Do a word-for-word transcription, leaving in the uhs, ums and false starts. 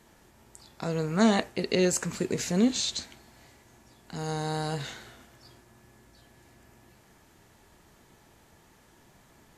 Other than that, it is completely finished. Uh,